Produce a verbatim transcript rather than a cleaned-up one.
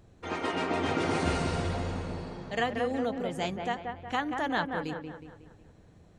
Radio uno presenta Canta Napoli.